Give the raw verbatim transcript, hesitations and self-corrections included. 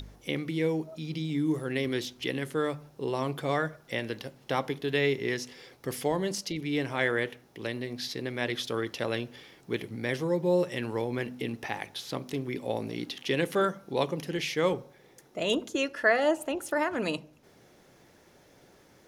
M B O E D U. Her name is Jennifer Lonkar, and the t- topic today is Performance T V in Higher Ed, Blending Cinematic Storytelling with Measurable Enrollment Impact, something we all need. Jennifer, welcome to the show. Thank you, Chris. Thanks for having me.